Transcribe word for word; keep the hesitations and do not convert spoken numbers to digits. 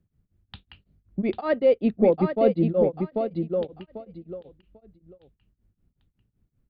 We all dey equal before the law. Before the law. Before the law. Before the law.